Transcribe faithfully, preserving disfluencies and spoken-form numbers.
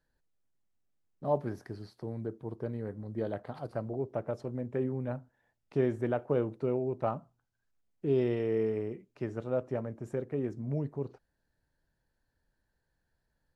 No, pues es que eso es todo un deporte a nivel mundial. Acá, acá en Bogotá casualmente hay una que es del acueducto de Bogotá, eh, que es relativamente cerca y es muy corta.